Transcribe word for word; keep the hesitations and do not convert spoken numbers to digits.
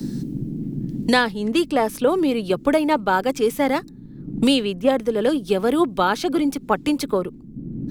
నా హిందీ క్లాస్లో మీరు ఎప్పుడైనా బాగా చేశారా? మీ విద్యార్థులలో ఎవరూ భాష గురించి పట్టించుకోరు.